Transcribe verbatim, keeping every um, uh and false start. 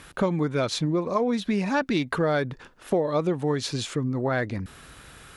"Come with us, and we'll always be happy," cried four other voices from the wagon.